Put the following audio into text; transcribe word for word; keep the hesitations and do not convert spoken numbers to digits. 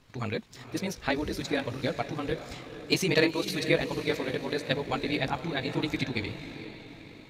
two hundred. This means high voltage switchgear and control gear, but two hundred A C metal enclosed switchgear and control gear for rated voltage above one K V and up to and including fifty-two K V.